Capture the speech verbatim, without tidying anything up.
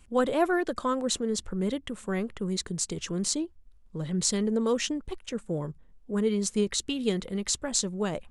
Whatever the congressman is permitted to frank to his constituency, let him send in the motion picture form when it is the expedient and expressive way.